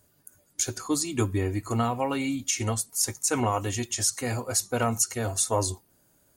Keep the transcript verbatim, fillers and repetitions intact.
V předchozí době vykonávala její činnost sekce mládeže Českého esperantského svazu.